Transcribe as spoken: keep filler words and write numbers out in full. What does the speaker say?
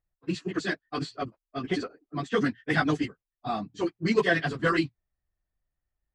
at least twenty percent of, of, of the cases amongst children, they have no fever. Um, so we look at it as a very